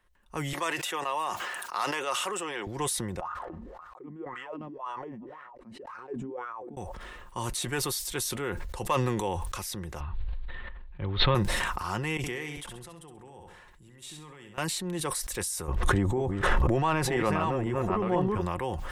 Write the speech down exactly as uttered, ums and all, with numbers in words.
아, 이발이 튀어나와 아내가 하루 종일 울었습니다. 그러면 미안한 마음을 다시 달래줘야 하고 아, 집에서 스트레스를 더 받는 것 같습니다. 우선 아내에게 정상적으로 임신으로 인한 심리적 스트레스 그리고 몸 안에서 일어나는 이 호르몬 변화로